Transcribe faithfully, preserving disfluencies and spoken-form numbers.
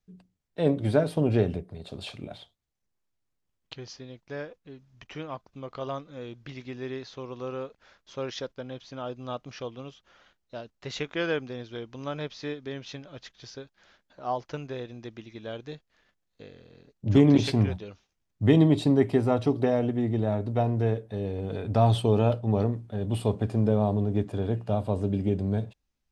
en güzel sonucu elde etmeye çalışırlar. Kesinlikle e, bütün aklımda kalan e, bilgileri, soruları, soru işaretlerinin hepsini aydınlatmış oldunuz. Ya teşekkür ederim Deniz Bey. Bunların hepsi benim için açıkçası altın değerinde bilgilerdi. E, Çok Benim teşekkür için de. ediyorum. Benim için de keza çok değerli bilgilerdi. Ben de e, daha sonra umarım e, bu sohbetin devamını getirerek daha fazla bilgi edinme